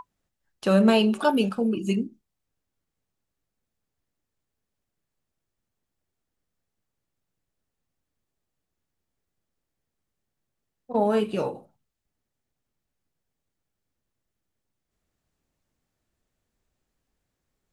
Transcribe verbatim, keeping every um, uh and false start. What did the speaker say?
Trời ơi, may quá mình không bị dính. Ôi kiểu